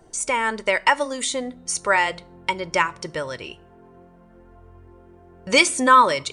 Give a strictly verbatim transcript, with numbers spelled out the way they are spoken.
stand their evolution, spread, and adaptability. This knowledge